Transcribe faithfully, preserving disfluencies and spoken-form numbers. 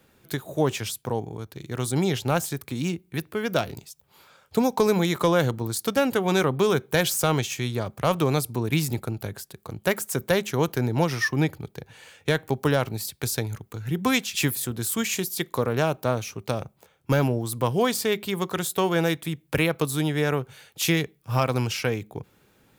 Ти хочеш спробувати і розумієш наслідки і відповідальність. Тому, коли мої колеги були студенти, вони робили те ж саме, що і я. Правда, у нас були різні контексти. Контекст – це те, чого ти не можеш уникнути. Як популярності пісень групи «Гриби» чи всюди сущості короля та шута. Мему «Узбагойся», який використовує навіть твій препод з універу, чи «Гарлем Шейку».